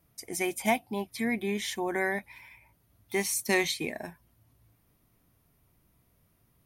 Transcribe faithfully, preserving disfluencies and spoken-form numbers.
is a technique to reduce shoulder dystocia.